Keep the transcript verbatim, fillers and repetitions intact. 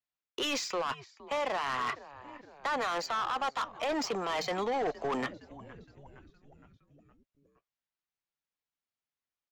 Isla, herää. Tänään saa avata ensimmäisen luukun.